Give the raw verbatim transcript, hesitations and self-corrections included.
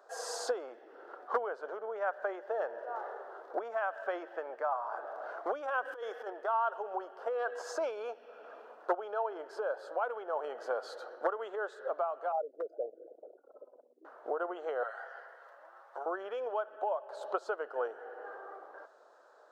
Let's see. Who is it? Who do we have faith in? We have faith in God. We have faith in God whom we can't see, but we know He exists. Why do we know He exists? What do we hear about God existing? What do we hear? Reading what book specifically?